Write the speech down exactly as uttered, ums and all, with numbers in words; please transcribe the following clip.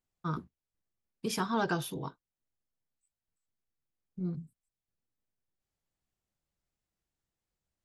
啊，你想好了告诉我。嗯，